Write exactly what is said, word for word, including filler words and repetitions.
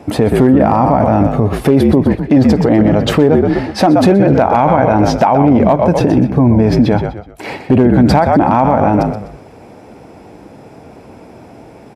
til at følge Arbejderen på Facebook, Instagram eller Twitter, samt tilmelde dig Arbejderens daglige opdatering på Messenger. Vil du i kontakt med Arbejderen